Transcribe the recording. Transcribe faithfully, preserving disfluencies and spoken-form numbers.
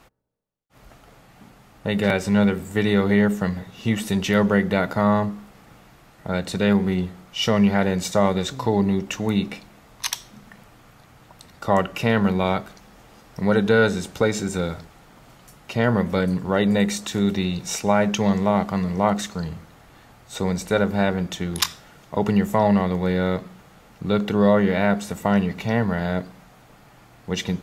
Hey guys, another video here from Houston Jailbreak dot com. Uh, today we'll be showing you how to install this cool new tweak called Camera Lock. And what it does is places a camera button right next to the slide to unlock on the lock screen. So instead of having to open your phone all the way up, look through all your apps to find your camera app, which can